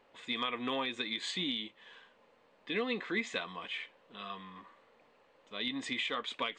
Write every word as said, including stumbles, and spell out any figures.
the amount of noise that you see didn't really increase that much. Um, so you didn't see sharp spikes